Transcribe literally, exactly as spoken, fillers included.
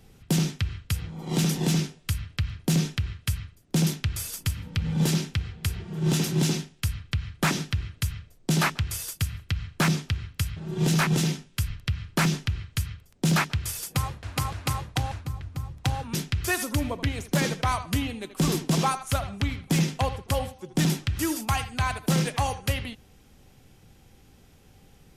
There's a rumor being spread about me and the crew, about something we did or supposed to do. You might not have heard it, or maybe